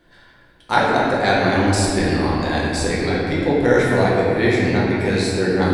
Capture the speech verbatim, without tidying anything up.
I'd like to add my own spin on that and say, my people perish for lack of vision, not because they're not